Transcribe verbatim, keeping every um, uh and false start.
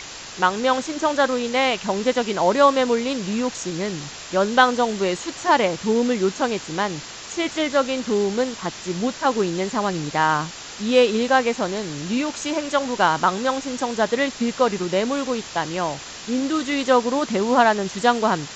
망명 신청자로 인해 경제적인 어려움에 몰린 뉴욕시는 연방정부에 수차례 도움을 요청했지만 실질적인 도움은 받지 못하고 있는 상황입니다. 이에 일각에서는 뉴욕시 행정부가 망명 신청자들을 길거리로 내몰고 있다며 인도주의적으로 대우하라는 주장과 함께